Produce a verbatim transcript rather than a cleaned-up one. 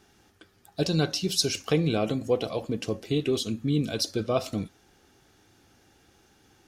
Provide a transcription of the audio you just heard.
Alternativ zur Sprengladung wurde auch mit Torpedos und Minen als Bewaffnung